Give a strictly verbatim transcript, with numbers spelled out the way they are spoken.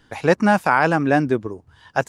رحلتنا في عالم لاند برو